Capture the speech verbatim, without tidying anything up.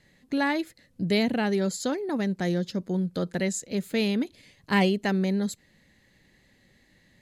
Live de Radio Sol noventa y ocho punto tres F M. Ahí también nos